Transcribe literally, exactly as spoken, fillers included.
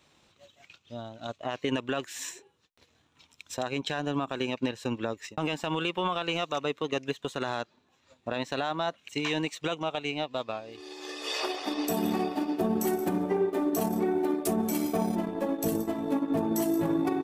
Yan, at Ate na Vlogs. Sa aking channel mga Kalingap, Nelson Vlogs. Hanggang sa muli po mga Kalingap. Bye bye po. God bless po sa lahat. Maraming salamat. See you next vlog mga Kalingap. Bye bye.